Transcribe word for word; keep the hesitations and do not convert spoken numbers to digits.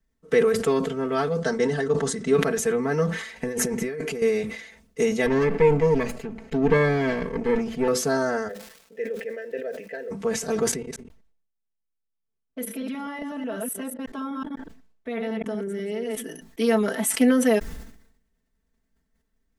pero esto otro no lo hago, también es algo positivo para el ser humano en el sentido de que eh, ya no depende de la estructura religiosa de lo que manda el Vaticano, pues algo así. Es que yo eso lo acepto, pero entonces, digamos, es que no sé,